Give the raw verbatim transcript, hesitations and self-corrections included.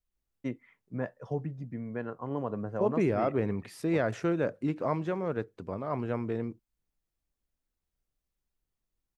me- hobi gibi mi, ben anlamadım mesela, o Hobi nasıl ya bir benimkisi. spor? Ya şöyle ilk amcam öğretti bana. Amcam benim